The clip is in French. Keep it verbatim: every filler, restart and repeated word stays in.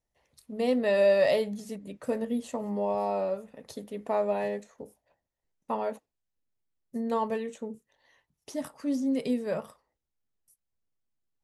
Même, euh, elle disait des conneries sur moi euh, qui étaient pas vraies et tout. Enfin bref. Non, pas du tout. Pire cousine ever.